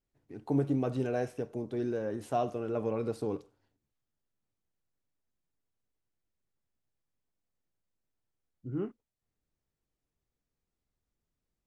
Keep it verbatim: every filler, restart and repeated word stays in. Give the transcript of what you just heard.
come ti immagineresti appunto il, il salto nel lavorare da solo. Mhm.